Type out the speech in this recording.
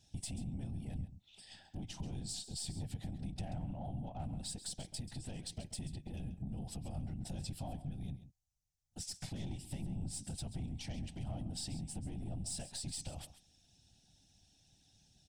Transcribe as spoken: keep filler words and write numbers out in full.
eighteen million, which was significantly down on what analysts expected, because they expected uh, north of one hundred thirty-five million. There's clearly things that are being changed behind the scenes, the really unsexy stuff.